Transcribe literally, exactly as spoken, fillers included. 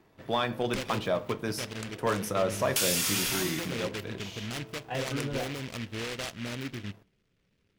blindfolded punch out. Put this towards uh, Sypha and T three. I remember that.